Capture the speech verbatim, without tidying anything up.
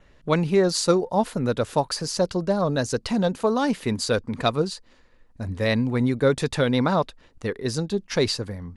One hears so often that a fox has settled down as a tenant for life in certain covers, and then when you go to turn him out, there isn't a trace of him.